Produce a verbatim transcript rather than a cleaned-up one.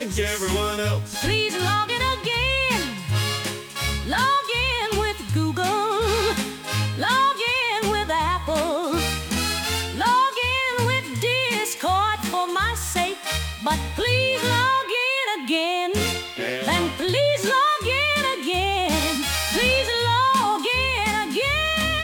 everyone else. Please log in again. Log in with Google. Log in with Apple. Log in with Discord for my sake. But please log in again. And please log in again. Please log